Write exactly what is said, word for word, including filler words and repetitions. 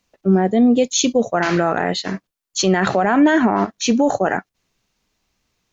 اومده میگه چی بخورم لاغرشم؟ چی نخورم نه ها، چی بخورم؟